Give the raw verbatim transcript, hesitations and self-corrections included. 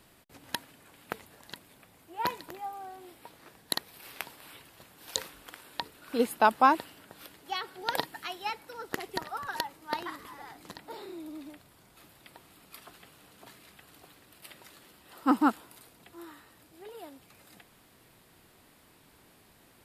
Я делаю. Листопад. Я хвост, а я тут хочу. О, свои. Блин.